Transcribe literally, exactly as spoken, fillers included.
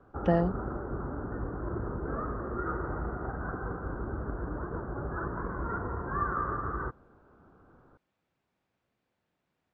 है।